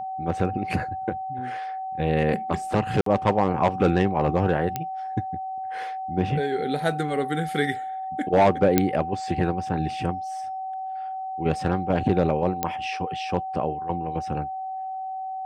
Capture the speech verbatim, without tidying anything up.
مثلا. مم. آه، استرخي بقى طبعا، افضل نايم على ظهري عادي. ماشي. ايوه لحد ما ربنا يفرجها. واقعد بقى ايه، ابص كده مثلا للشمس. ويا سلام بقى كده لو المح الش- الشط او الرمله مثلا.